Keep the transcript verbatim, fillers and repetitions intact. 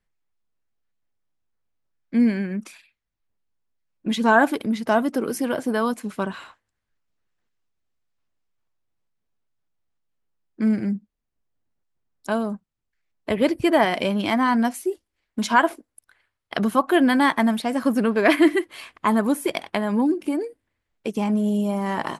امم مش هتعرفي مش هتعرفي ترقصي الرقص دوت في فرح. امم اه. غير كده يعني انا عن نفسي مش هعرف. بفكر ان انا انا مش عايزه اخد ذنوب بقى. انا بصي انا ممكن يعني